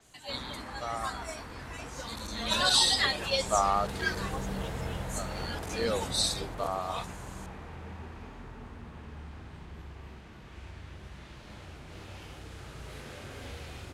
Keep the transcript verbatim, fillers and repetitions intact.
八、十八度，六十八。